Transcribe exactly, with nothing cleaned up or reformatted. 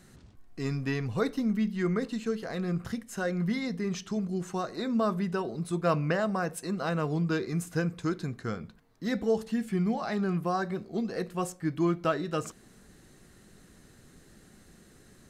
In dem heutigen Video möchte ich euch einen Trick zeigen, wie ihr den Sturmrufer immer wieder und sogar mehrmals in einer Runde instant töten könnt. Ihr braucht hierfür nur einen Wagen und etwas Geduld, da ihr das